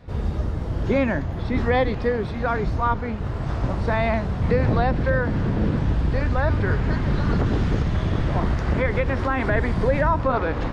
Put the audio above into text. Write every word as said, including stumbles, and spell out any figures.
Kenner, she's ready too. She's already sloppy. You know what I'm saying? Dude left her. Dude left her. Here, get in this lane, baby. Bleed off of it.